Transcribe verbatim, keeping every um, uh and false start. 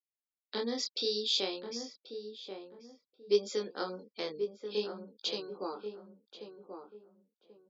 Ernest P. Shanks, Vincent Ng, and Heng Chenghua.